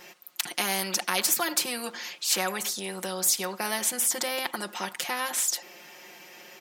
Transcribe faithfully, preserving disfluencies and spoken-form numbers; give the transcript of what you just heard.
And I just want to share with you those yoga lessons today on the podcast.